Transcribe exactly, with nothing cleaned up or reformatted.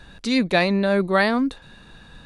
Do you gain no ground?